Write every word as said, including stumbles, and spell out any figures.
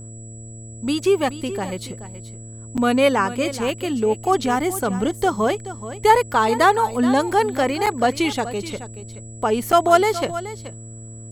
બીજી વ્યક્તિ કહે છે, મને લાગે છે કે લોકો જ્યારે સમૃદ્ધ હોય ત્યારે કાયદાનું ઉલ્લંઘન કરીને બચી શકે છે. પૈસો બોલે છે!